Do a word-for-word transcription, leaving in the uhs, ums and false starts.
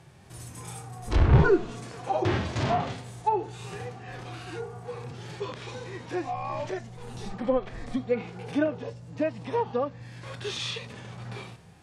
Jesse, come on, get up, Jesse, Jesse, get up, dog. What the shit?